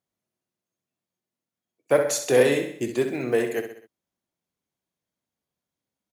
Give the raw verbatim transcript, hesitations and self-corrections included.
That day he didn't make a